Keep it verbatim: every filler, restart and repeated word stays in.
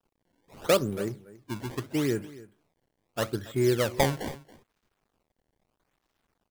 Suddenly, he disappeared. I could hear the honk